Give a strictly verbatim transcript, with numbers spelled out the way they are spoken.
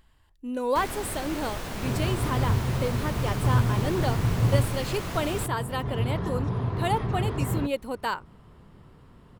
नोआचा संघ विजयी झाला तेव्हा त्याचा आनंद रसरशीतपणे साजरा करण्यातून ठळकपणे दिसून येत होता.